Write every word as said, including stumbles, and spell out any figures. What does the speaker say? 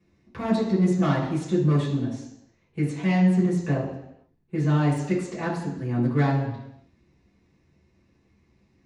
Project in his mind, he stood motionless, his hands in his belt, his eyes fixed absently on the ground.